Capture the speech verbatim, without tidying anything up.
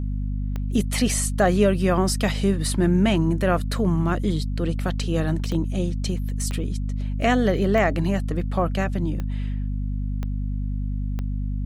I trista georgianska hus med mängder av tomma ytor i kvarteren kring eightieth Street eller i lägenheter vid Park Avenue